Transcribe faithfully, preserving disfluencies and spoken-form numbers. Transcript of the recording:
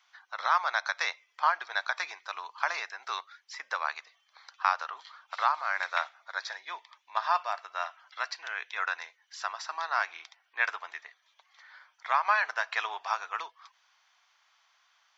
ರಾಮನ ಕತೆ ಪಾಂಡುವಿನ ಕತೆಗಿಂತಲೂ ಹಳೆಯದೆಂದು ಸಿದ್ಧವಾಗಿದೆ. ಆದರೂ ರಾಮಾಯಣದ ರಚನೆಯು ಮಹಾಭಾರತದ ರಚನೆಯೊಡನೆ ಸಮಸಮನಾಗಿ ನಡೆದು ಬಂದಿದೆ. ರಾಮಾಯಣದ ಕೆಲವು ಭಾಗಗಳು